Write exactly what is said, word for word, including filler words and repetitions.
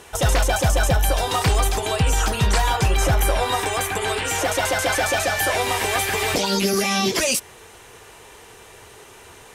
Shout, shout, shout, shout, shout, shout to all my boss boys. We rowdy. Shout to all my boss boys. Shout, shout, shout, shout, shout, shout to all my boss boys. Bang, bang.